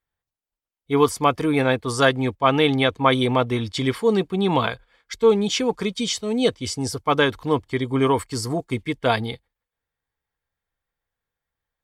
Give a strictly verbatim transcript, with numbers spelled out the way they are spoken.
И вот смотрю я на эту заднюю панель не от моей модели телефона и понимаю, что ничего критичного нет, если не совпадают кнопки регулировки звука и питания.